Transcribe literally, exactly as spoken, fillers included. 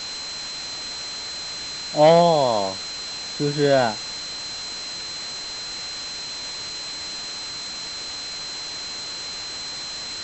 哦，就是